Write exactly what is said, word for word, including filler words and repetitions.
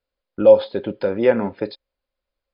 L'oste tuttavia non fece